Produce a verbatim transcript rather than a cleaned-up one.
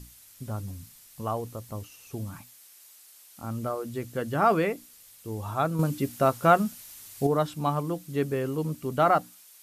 danau, laut atau sungai. Anda ojek ke Jawa, Tuhan menciptakan uras makhluk je belum tu darat.